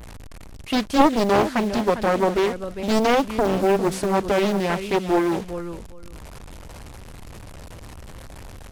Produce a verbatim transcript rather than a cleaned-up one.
তৃতীয় দিনৰ শান্তি বঁটাৰ বাবে বিনায়ক শংকৰ বসুমতাৰী ন্যাসে বড়ো